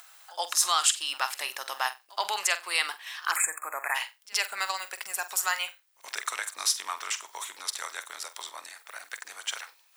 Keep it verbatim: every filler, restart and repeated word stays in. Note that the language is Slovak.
Obzvlášť iba v tejto dobe. Obom ďakujem a všetko dobré. Ďakujeme veľmi pekne za pozvanie. O tej korektnosti mám trošku pochybnosti, ale ďakujem za pozvanie. Prajem pekný večer.